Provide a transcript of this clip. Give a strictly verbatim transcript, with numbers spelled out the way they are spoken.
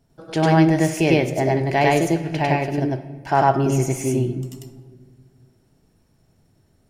joined the Skids and McIsaac retired from the pop music scene.